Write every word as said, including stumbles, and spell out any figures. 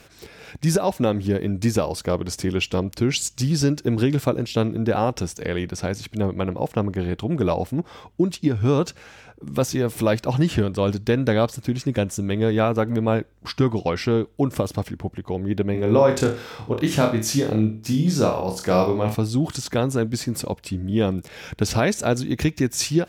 Diese Aufnahmen hier in dieser Ausgabe des Telestammtischs, die sind im Regelfall entstanden in der Artist Alley. Das heißt, ich bin da mit meinem Aufnahmegerät rumgelaufen und ihr hört, was ihr vielleicht auch nicht hören solltet, denn da gab es natürlich eine ganze Menge, ja, sagen wir mal, Störgeräusche, unfassbar viel Publikum, jede Menge Leute. Und ich habe jetzt hier an dieser Ausgabe mal versucht, das Ganze ein bisschen zu optimieren. Das heißt also, ihr kriegt jetzt hier